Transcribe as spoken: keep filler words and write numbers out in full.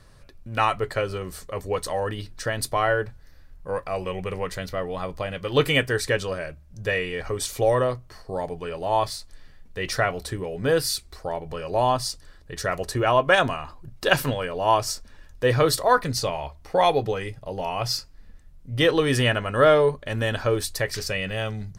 not because of, of what's already transpired, or a little bit of what transpired will have a play in it, but looking at their schedule ahead, they host Florida, probably a loss. They travel to Ole Miss, probably a loss. They travel to Alabama, definitely a loss. They host Arkansas, probably a loss. Get Louisiana Monroe, and then host Texas A and M,